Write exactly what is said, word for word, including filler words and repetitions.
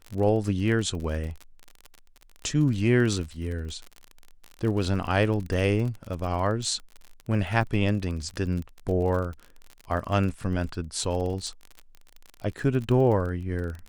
Roll the years away. Two years of years. There was an idle day of ours when happy endings didn't bore our unfermented souls. I could adore your